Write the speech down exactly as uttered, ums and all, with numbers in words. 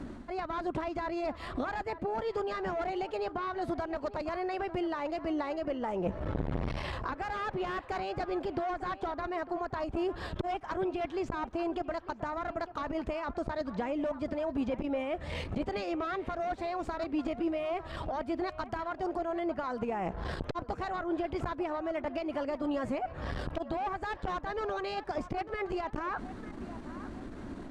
आवाज उठाई जा रही है, गलत है पूरी दुनिया में हो रही है, लेकिन ये बावले सुधरने को तैयार है। नहीं भाई बिल लाएंगे बिल लाएंगे बिल लाएंगे। अगर आप याद करें जब इनकी दो हज़ार चौदह में हुकूमत आई थी तो एक अरुण जेटली साहब थे, इनके बड़े कद्दावर और बड़े काबिल थे। अब तो सारे जाहिल लोग जितने वो बीजेपी में हैं, जितने ईमान फरोश हैं वो सारे बीजेपी में हैं, और जितने कद्दावर थे उनको उन्होंने निकाल दिया है। तो अब तो खैर अरुण जेटली साहब भी हवा में लटक गए, निकल गए दुनिया से। तो दो हज़ार चौदह में उन्होंने एक स्टेटमेंट दिया था